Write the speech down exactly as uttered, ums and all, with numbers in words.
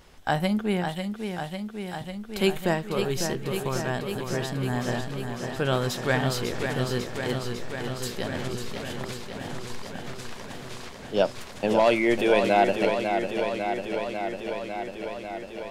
I think we have. I think we have. I think we have. I think we take have, back what we said before about the person that uh, put all this grass here because it, it's, it's gonna be. Yep. And while you're doing that, I think.